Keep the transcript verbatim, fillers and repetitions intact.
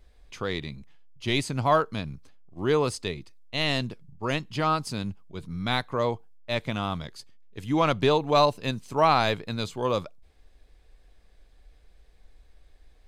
trading. Jason Hartman, real estate. And Brent Johnson with macroeconomics. If you want to build wealth and thrive in this world of